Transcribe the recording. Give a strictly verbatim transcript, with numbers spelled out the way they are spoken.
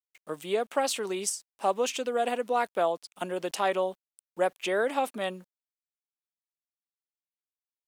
or via press release published to the Red-Headed Black Belt under the title Representative Jared Huffman